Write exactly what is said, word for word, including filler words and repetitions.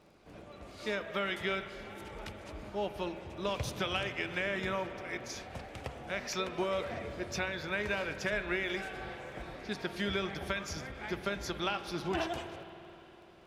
Yeah, very good. Awful lots to like in there, you know, it's excellent work. At times an eight out of ten, really. Just a few little defensive defensive lapses which